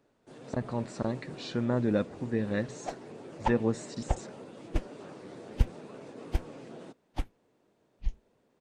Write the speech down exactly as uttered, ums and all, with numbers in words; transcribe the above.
cinquante-cinq chemin de la Prouveiresse, zéro six,